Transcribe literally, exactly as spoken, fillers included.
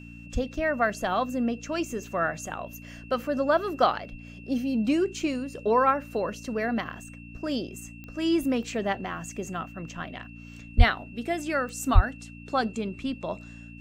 take care of ourselves and make choices for ourselves. But for the love of God, if you do choose or are forced to wear a mask, please, please make sure that mask is not from China. Now, because you're smart, plugged-in people,